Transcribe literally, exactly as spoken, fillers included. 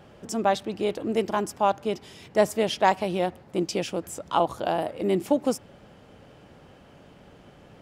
zum Beispiel geht, um den Transport geht, dass wir stärker hier den Tierschutz auch äh, in den Fokus